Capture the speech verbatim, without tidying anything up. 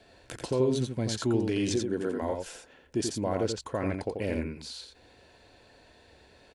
The close of my school days at Rivermouth, this modest chronicle ends.